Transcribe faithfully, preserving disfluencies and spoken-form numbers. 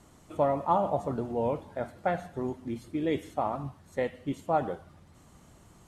"From all over the world have passed through this village, son," said his father.